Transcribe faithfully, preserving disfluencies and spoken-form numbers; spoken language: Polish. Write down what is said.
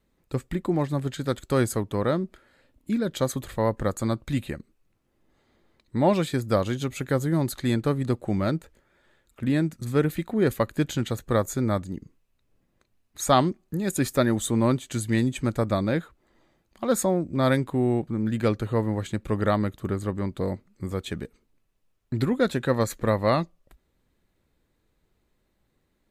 to w pliku można wyczytać, kto jest autorem, ile czasu trwała praca nad plikiem. Może się zdarzyć, że przekazując klientowi dokument, klient zweryfikuje faktyczny czas pracy nad nim. Sam nie jesteś w stanie usunąć czy zmienić metadanych, ale są na rynku legal-techowym właśnie programy, które zrobią to za ciebie. Druga ciekawa sprawa,